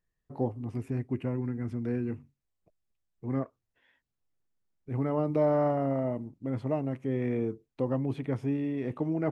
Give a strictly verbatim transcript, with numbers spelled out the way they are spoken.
Co, no sé si has escuchado alguna canción de ellos. Es una, es una banda venezolana que toca música así, es como una